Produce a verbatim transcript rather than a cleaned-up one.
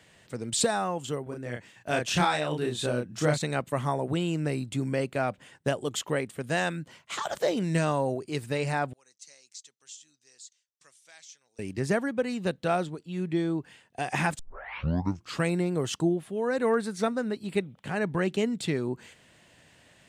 for themselves, or when their uh, child is uh, dressing up for Halloween, they do makeup that looks great for them. How do they know if they have what it takes to pursue this professionally? Does everybody that does what you do uh, have to sort of training or school for it, or is it something that you could kind of break into?